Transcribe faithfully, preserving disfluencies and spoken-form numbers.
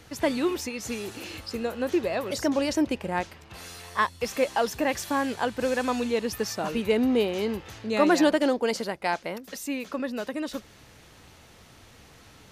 Aquesta llum, sí, sí, sí no, no t'hi veus. És que em volia sentir crac. Ah, és que els cracs fan el programa Mulleres de Sol. Evidentment. Ja, com ja. Es nota que no em coneixes a cap, eh? Sí, com es nota que no sóc